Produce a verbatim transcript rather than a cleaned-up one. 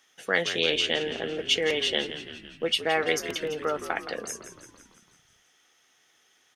differentiation, and maturation, which varies between growth factors.